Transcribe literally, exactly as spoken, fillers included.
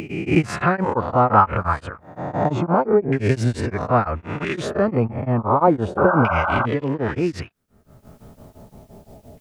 It's time for Cloud Optimizer. As you migrate your business to the cloud, your spending and why you're spending it can get a little hazy.